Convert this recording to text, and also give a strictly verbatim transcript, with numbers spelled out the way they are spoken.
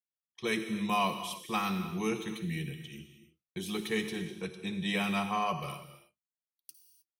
Clayton Mark's planned worker community is located at Indiana Harbor.